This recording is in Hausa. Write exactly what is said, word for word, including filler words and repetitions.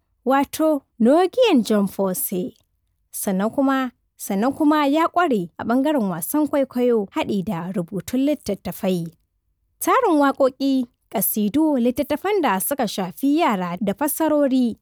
wato Nguyen John Fossey. Sannan kuma sannan kuma ya ƙware a ɓangaren wasan kwaikwayo haɗi da rubutun littattafai. Tarin waƙoƙi, ƙasidu, littattafan da suka shafi yara da fassarori